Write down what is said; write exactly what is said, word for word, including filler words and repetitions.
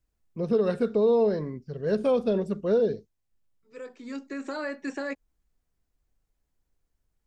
No se lo gaste todo en cerveza, o sea, no se puede. Pero es que yo, usted sabe, usted sabe